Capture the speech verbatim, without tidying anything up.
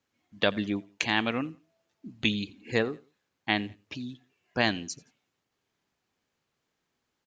W. Cameron, B. Hill, and P. Penz.